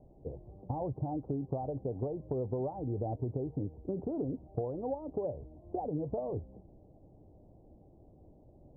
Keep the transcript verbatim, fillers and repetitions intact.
Our concrete products are great for a variety of applications, including pouring a walkway, setting a post,